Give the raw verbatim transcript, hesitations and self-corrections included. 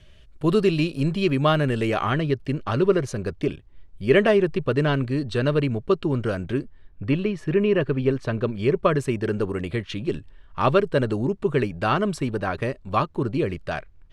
புதுதில்லி இந்திய விமான நிலைய ஆணையத்தின் அலுவலர் சங்கத்தில் இரண்டாயிரத்து பதினான்கு ஜனவரி முப்பத்து ஒன்று அன்று தில்லி சிறுநீரகவியல் சங்கம் ஏற்பாடு செய்திருந்த ஒரு நிகழ்ச்சியில் அவர் தனது உறுப்புகளை தானம் செய்வதாக வாக்குறுதி அளித்தார்.